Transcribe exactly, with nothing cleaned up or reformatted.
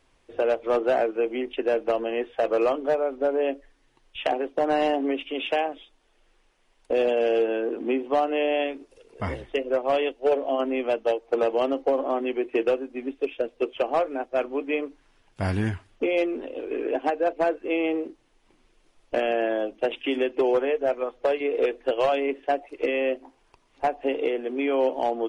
سرفراز اردبیل که در دامنه سبلان قرار داره. شهرستان مشکین شهر میزبان سحره‌های قرآنی و داوطلبان قرآنی به تعداد دویست و شصت و چهار نفر بودیم. بله. این هدف از این تشکیل دوره در راستای ارتقای سطح سطح علمی و آموزش